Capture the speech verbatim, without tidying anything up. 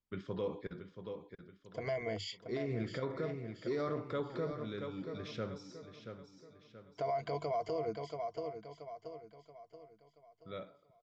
بالفضاء كده بالفضاء كده بالفضاء تمام ماشي. ايه الكوكب ايه اقرب كوكب لل... للشمس للشمس للشمس طبعا كوكب عطارد. لا.